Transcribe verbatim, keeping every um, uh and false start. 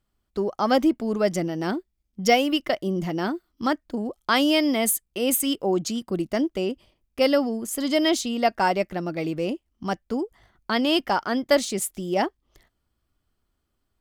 ಮತ್ತು ಅವಧಿಪೂರ್ವ ಜನನ, ಜೈವಿಕ ಇಂಧನ ಮತ್ತು ಐಎನ್ಎಸ್ ಎಸಿಒಜಿ ಕುರಿತಂತೆ ಕೆಲವು ಸೃಜನಶೀಲ ಕಾರ್ಯಕ್ರಮಗಳಿವೆ ಮತ್ತು ಅನೇಕ ಅಂತರ್ಶಿಸ್ತೀಯ